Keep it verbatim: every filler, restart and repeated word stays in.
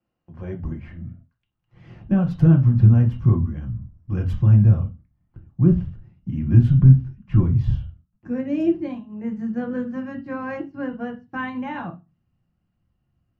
vibration. Now it's time for tonight's program. Let's find out with Elizabeth Joyce. Good evening. This is Elizabeth Joyce with Let's Find Out.